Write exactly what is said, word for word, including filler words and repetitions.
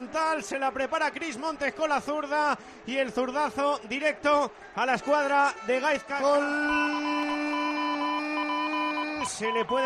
Se la prepara Cris Montes con la zurda y el zurdazo directo a la escuadra de Gaizka. Gol. Se le puede